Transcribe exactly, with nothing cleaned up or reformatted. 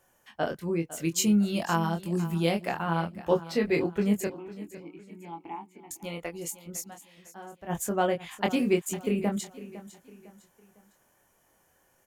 tvůj cvičení a tvůj věk a potřeby, úplně co jsi měla práci na směny, takže s tím jsme pracovali. A těch věcí, které tam